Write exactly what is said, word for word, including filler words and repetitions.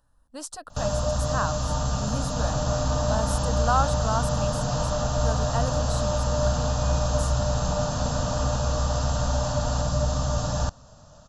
This took place at his house, in his room, where stood large glass cases filled with elegant shoes and brilliant boots.